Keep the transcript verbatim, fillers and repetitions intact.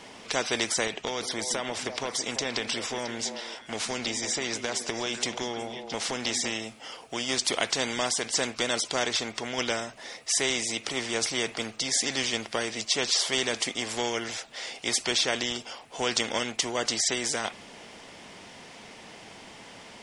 Catholic side odds with some of the Pope's intended reforms. Mufundisi says that's the way to go. Mufundisi, who used to attend Mass at Saint Bernard's Parish in Pumula, says he previously had been disillusioned by the Church's failure to evolve, especially holding on to what he says are